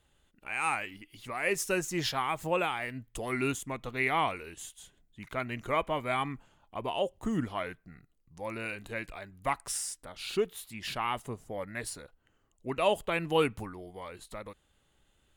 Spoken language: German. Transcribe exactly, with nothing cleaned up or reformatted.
Naja, ich weiß, dass die Schafwolle ein tolles Material ist. Sie kann den Körper wärmen, aber auch kühl halten. Wolle enthält ein Wachs, das schützt die Schafe vor Nässe. Und auch dein Wollpullover ist dadurch...